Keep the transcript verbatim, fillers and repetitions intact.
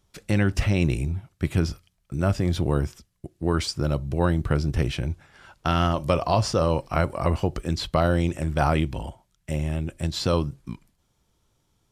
entertaining, because nothing's worth worse than a boring presentation. Uh, but also, I, I hope inspiring and valuable. And and so